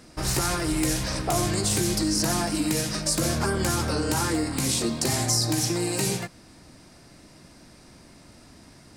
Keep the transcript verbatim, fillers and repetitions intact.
Fire, only true desire. Swear I'm not a liar, you should dance with me.